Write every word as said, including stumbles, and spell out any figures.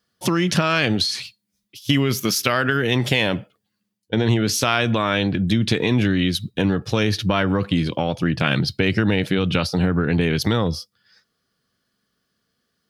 three times he was the starter in camp, and then he was sidelined due to injuries and replaced by rookies all three times. Baker Mayfield, Justin Herbert, and Davis Mills.